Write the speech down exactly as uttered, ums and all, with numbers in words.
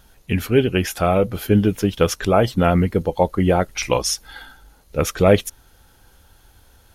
In Friedrichsthal befindet sich das gleichnamige barocke Jagdschloss, das gleich